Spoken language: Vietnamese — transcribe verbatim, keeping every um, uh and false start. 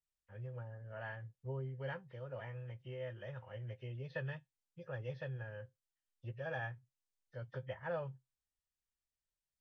Ừ, nhưng mà gọi là vui vui lắm, kiểu đồ ăn này kia, lễ hội này kia, Giáng sinh á, nhất là Giáng sinh là dịp đó là cực, cực đã luôn.